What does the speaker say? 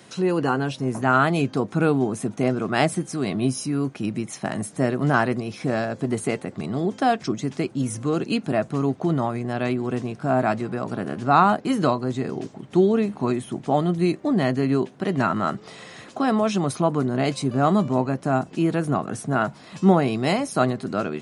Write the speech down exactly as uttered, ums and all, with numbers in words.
U današnje izdanje, i to prvo u septembru mesecu, emisiju Kibitz Fenster. U narednih pedesetak minuta čućete izbor i preporuku novinara i urednika Radio Beograda dva iz događaja u kulturi koji su u ponudi u nedelju pred nama, koja možemo slobodno reći veoma bogata i raznovrsna. Moje ime je Sonja Todorović